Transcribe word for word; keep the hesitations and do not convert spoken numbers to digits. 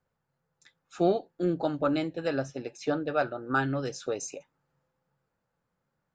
Fu un componente de la Selección de balonmano de Suecia.